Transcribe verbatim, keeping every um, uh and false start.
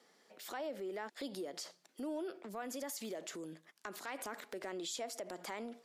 Freie Wähler regiert. Nun wollen sie das wieder tun. Am Freitag begannen die Chefs der Parteien